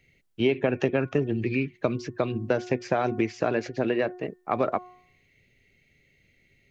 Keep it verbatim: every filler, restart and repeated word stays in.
ये करते करते जिंदगी कम से कम दस एक साल बीस साल ऐसे चले जाते हैं। अब अब